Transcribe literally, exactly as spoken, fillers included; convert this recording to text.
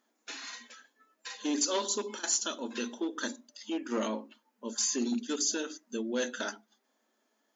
He is also pastor of the Co-Cathedral of Saint Joseph the Worker.